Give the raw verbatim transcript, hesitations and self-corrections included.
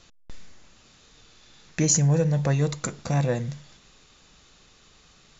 песня вот она поет карен